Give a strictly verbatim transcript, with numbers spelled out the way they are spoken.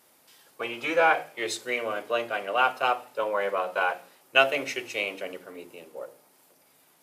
When you do that, your screen won't blink on your laptop. Don't worry about that. Nothing should change on your Promethean board.